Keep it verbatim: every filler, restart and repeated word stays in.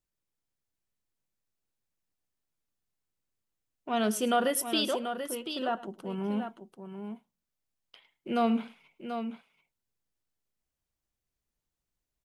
Bueno, si no Bueno, si respiro, no puede que la respiro, popó puede que la no, popó no, no, no,